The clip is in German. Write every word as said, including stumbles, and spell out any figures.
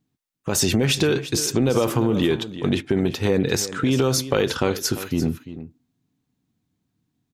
Was ich möchte, ist wunderbar formuliert, und ich bin mit Herrn Esquilos Beitrag zufrieden.